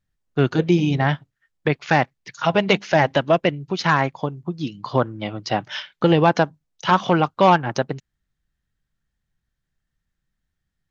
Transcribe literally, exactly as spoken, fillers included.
เออก็ดีนะเด็กแฝดเขาเป็นเด็กแฝดแต่ว่าเป็นผู้ชายคนผู้หญิงคนไงคุณแชมป์ก็เลยว่าจะถ้าคนละก้อนอาจจะเป็น